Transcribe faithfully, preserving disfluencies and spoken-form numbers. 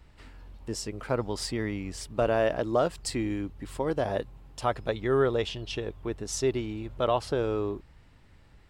this incredible series. But I, I'd love to, before that, talk about your relationship with the city, but also